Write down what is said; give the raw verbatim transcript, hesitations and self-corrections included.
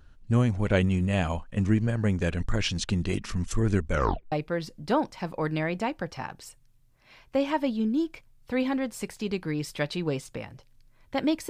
Knowing what I knew now, and remembering that impressions can date from further back. Diapers don't have ordinary diaper tabs. They have a unique three hundred sixty degree stretchy waistband that makes it